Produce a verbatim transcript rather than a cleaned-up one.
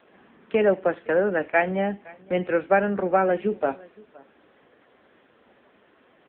que era el pescador de canya, mentre us varen robar la jupa.